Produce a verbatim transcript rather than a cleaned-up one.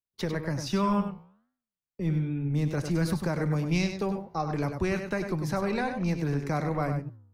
escuchar la canción, eh, mientras iba en su carro en movimiento, abre la puerta y comienza a bailar mientras el carro va en